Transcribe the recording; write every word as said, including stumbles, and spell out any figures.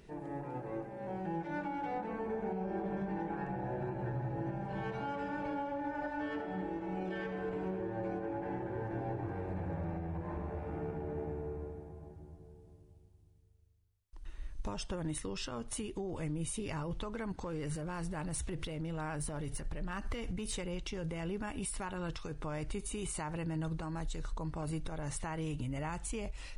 Poštovani slušaoci, u emisiji Autogram koju je za vas danas pripremila Zorica Premate bit će reči o delima i stvaralačkoj poetici savremenog domaćeg kompozitora starije generacije